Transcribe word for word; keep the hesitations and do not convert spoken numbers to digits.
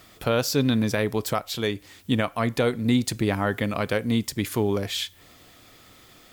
person and is able to actually, you know, I don't need to be arrogant. I don't need to be foolish.